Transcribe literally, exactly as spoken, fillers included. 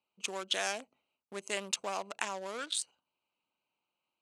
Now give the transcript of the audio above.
Georgia, within twelve hours.